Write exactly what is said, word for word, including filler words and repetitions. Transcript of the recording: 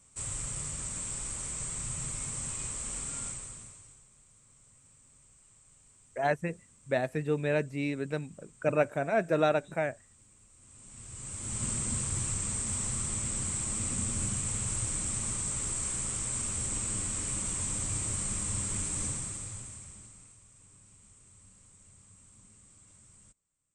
ऐसे वैसे जो मेरा जी एकदम कर रखा है ना, जला रखा है।